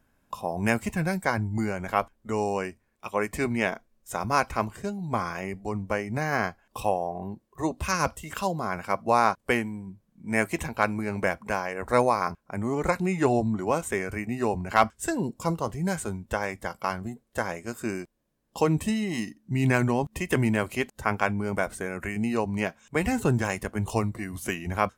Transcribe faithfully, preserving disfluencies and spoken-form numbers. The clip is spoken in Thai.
ของแนวคิดทางด้านการเมืองนะครับโดยอัลกอริทึมเนี่ยสามารถทำเครื่องหมายบนใบหน้าของรูปภาพที่เข้ามานะครับว่าเป็นแนวคิดทางการเมืองแบบใดระหว่างอนุรักษ์นิยมหรือว่าเสรีนิยมนะครับซึ่งคำตอบที่น่าสนใจจากการวิจัยก็คือคนที่มีแนวโน้มที่จะมีแนวคิดทางการเมืองแบบเสรีนิยมเนี่ยใบหน้าส่วนใหญ่จะเป็นคนผิวสีนะครับ